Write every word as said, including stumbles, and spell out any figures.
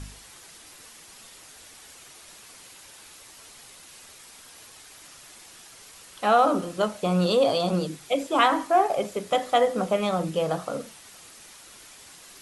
اه بالظبط، يعني ايه، يعني تحسي عارفة الستات خدت مكان الرجالة خلاص.